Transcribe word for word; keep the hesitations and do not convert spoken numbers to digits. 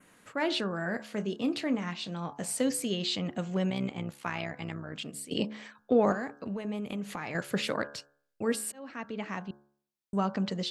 treasurer for the International Association of Women in Fire and Emergency, or Women in Fire for short. We're so happy to have you. Welcome to the show.